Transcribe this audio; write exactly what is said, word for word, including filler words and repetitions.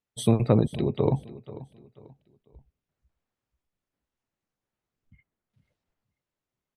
そのためってこと？